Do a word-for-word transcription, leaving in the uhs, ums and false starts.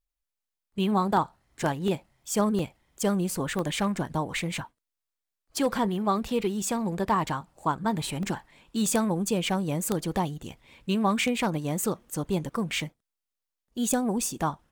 冥王道：转业消孽，将你所受的伤转到我身上。就看冥王贴着异香龙的大掌缓慢地旋转，异香龙见伤颜色就淡一点，冥王身上的颜色则变得更深。异香龙喜道：